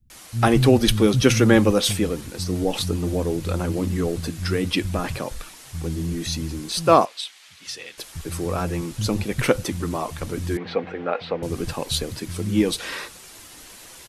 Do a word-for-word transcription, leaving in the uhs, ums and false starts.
And he told his players, just remember this feeling, it's the worst in the world, and I want you all to dredge it back up when the new season starts, he said, before adding some kind of cryptic remark about doing something that summer that would hurt Celtic for years.